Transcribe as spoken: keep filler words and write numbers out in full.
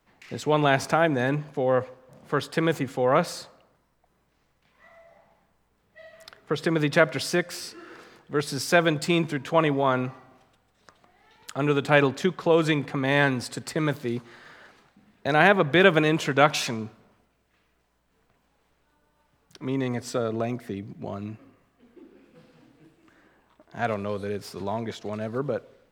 This one last time then for First Timothy for us. First Timothy chapter six, verses seventeen through twenty-one, under the title, Two Closing Commands to Timothy. And I have a bit of an introduction, meaning it's a lengthy one. I don't know that it's the longest one ever, but